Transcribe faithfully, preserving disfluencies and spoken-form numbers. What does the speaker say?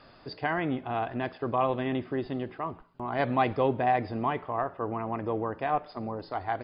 Is carrying uh, an extra bottle of antifreeze in your trunk. I have my go bags in my car for when I want to go work out somewhere, so I have it